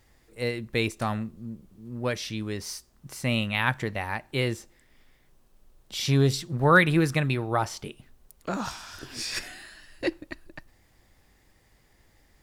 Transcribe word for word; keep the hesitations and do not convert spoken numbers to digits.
it, based on what she was saying after that, is she was worried he was going to be rusty. Oh.